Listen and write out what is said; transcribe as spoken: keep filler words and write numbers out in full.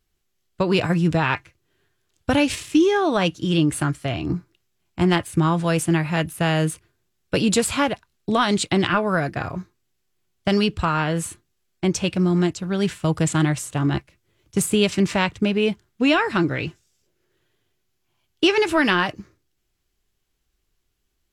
but we argue back. But I feel like eating something. And that small voice in our head says, but you just had lunch an hour ago. Then we pause and take a moment to really focus on our stomach to see if, in fact, maybe we are hungry. Even if we're not,